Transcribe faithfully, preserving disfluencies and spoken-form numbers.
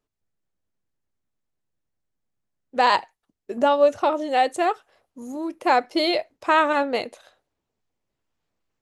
Bah, dans votre ordinateur, vous tapez paramètres.